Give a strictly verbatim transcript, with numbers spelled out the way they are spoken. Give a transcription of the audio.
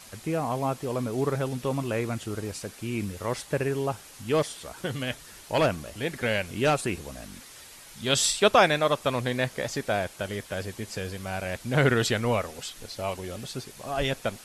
Äiti ja alati olemme urheilun tuoman leivän syrjässä kiinni rosterilla, jossa me olemme Lindgren ja Sihvonen. Jos jotain en odottanut, niin ehkä sitä, että liittäisit itseesi määreen nöyryys ja nuoruus, jossa alkujuonnossa ai että